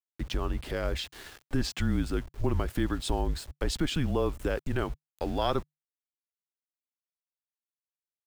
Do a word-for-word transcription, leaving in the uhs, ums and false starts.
Johnny Cash. This, Drew, is a, one of my favorite songs. I especially love that, you know, a lot of